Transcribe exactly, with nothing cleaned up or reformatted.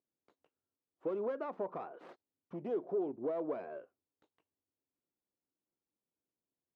For the weather forecast, today cold well well.